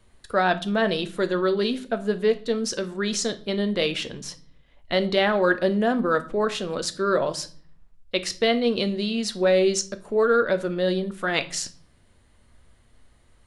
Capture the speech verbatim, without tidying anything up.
prescribed money for the relief of the victims of recent inundations, and dowered a number of portionless girls, expending in these ways a quarter of a million francs.